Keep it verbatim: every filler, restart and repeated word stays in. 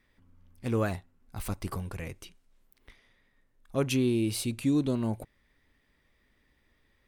E lo è, a fatti concreti. Oggi si chiudono